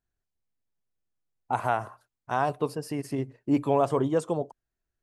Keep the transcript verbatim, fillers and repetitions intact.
Ajá. Ah, entonces sí, sí. Y con las orillas como